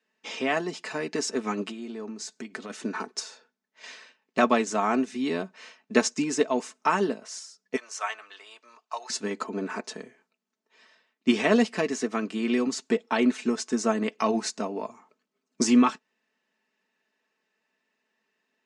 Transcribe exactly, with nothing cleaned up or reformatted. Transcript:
Herrlichkeit des Evangeliums begriffen hat. Dabei sahen wir, dass diese auf alles in seinem Leben Auswirkungen hatte. Die Herrlichkeit des Evangeliums beeinflusste seine Ausdauer. Sie machte